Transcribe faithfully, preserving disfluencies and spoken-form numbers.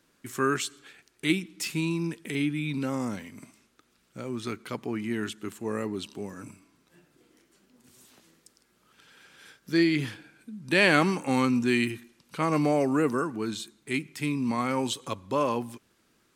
First, eighteen eighty-nine. That was a couple years before I was born. The dam on the Conemaugh River was eighteen miles above